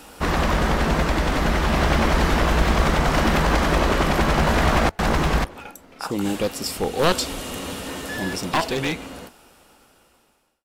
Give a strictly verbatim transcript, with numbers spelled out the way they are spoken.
So, Notarzt ist vor Ort. Ein bisschen dichter.